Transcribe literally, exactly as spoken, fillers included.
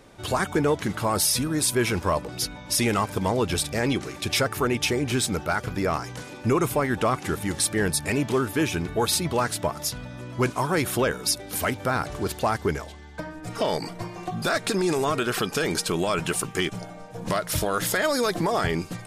Plaquenil can cause serious vision problems. See an ophthalmologist annually to check for any changes in the back of the eye. Notify your doctor if you experience any blurred vision or see black spots. When R A flares, fight back with Plaquenil. Home. That can mean a lot of different things to a lot of different people. But for a family like mine,